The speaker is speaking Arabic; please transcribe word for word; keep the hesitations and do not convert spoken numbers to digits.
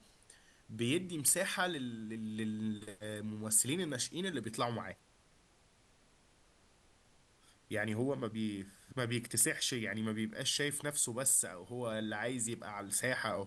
بيدي مساحة لل- لل- للممثلين الناشئين اللي بيطلعوا معاه. يعني هو ما بي ما بيكتسحش، يعني ما بيبقاش شايف نفسه بس، او هو اللي عايز يبقى على الساحة، او